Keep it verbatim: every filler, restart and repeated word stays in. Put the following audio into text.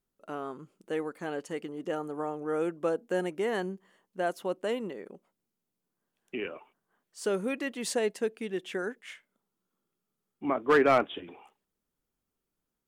um, they were kind of taking you down the wrong road. But then again, that's what they knew. Yeah. So who did you say took you to church? My great auntie.